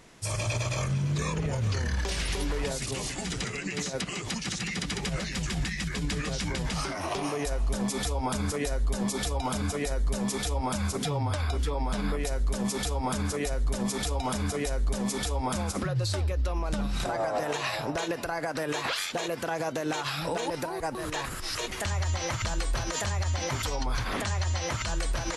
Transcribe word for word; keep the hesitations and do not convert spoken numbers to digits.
Hablando sí que tómalo, trágatela, dale trágatela, dale trágatela, dale trágatela, trágatela, dale dale trágatela, trágatela, dale dale